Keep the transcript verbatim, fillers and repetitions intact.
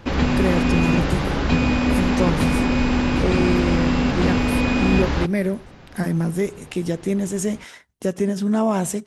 crearte una rutina. Entonces, eh, digamos, lo primero, además de que ya tienes ese, ya tienes una base,